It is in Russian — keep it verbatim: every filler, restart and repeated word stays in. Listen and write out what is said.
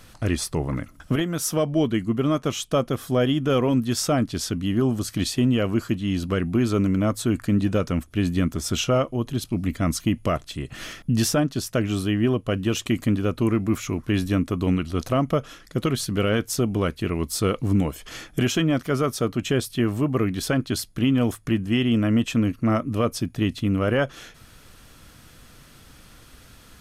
арестованы. Время свободы. Губернатор штата Флорида Рон Десантис объявил в воскресенье о выходе из борьбы за номинацию кандидатом в президенты США от республиканской партии. Десантис также заявил о поддержке кандидатуры бывшего президента Дональда Трампа, который собирается баллотироваться вновь. Решение отказаться от участия в выборах Десантис принял в преддверии намеченных на двадцать третье января